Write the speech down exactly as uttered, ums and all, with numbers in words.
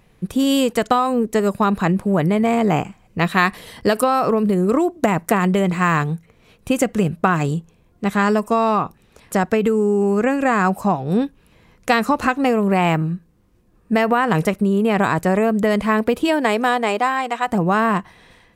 ที่จะต้องเจอกับความผันผวนแน่ๆแหละนะคะแล้วก็รวมถึงรูปแบบการเดินทางที่จะเปลี่ยนไปนะคะแล้วก็จะไปดูเรื่องราวของการเข้าพักในโรงแรมแม้ว่าหลังจากนี้เนี่ยเราอาจจะเริ่มเดินทางไปเที่ยวไหนมาไหนได้นะคะแต่ว่า